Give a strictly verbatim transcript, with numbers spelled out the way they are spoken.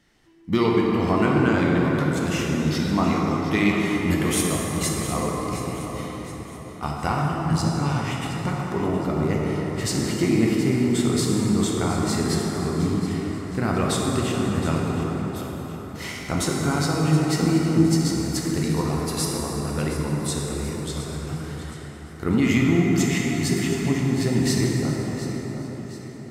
Bylo by to hanebné, kdyby tak vznešený Říman jako ty nedostal místo za lodí. A táhne za plášť tak ponoukavě, že jsem chtěj nechtěj musel s ním do správy světské lodí, která byla skutečně nedaleko. Tam se ukázalo, že nejsem jediný cizinec, který hodlá cestovat na Velikonoce do Jeruzaléma. Kromě Židů přišli ze všech možných zemí světa